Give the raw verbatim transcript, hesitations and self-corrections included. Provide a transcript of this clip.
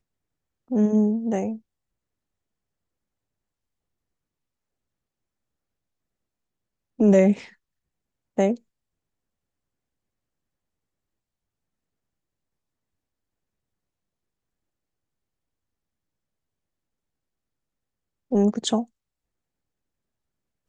음, 네. 네. 네. 음, 그쵸.